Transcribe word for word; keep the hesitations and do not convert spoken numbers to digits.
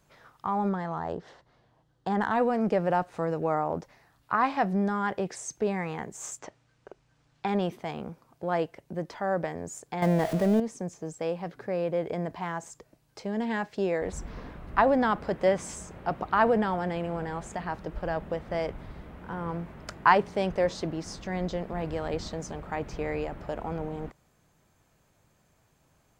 all of my life, and I wouldn't give it up for the world. I have not experienced anything like the turbines and the nuisances they have created in the past two and a half years. I would not put this up, I would not want anyone else to have to put up with it. Um, I think there should be stringent regulations and criteria put on the wind.